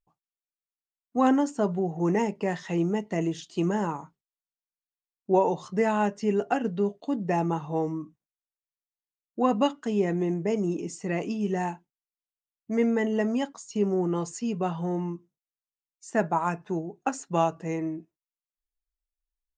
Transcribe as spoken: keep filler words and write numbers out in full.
ونصبوا هناك خيمة الاجتماع، وأخضعت الأرض قدامهم. وبقي من بني إسرائيل ممن لم يقسموا نصيبهم سبعة أسباط.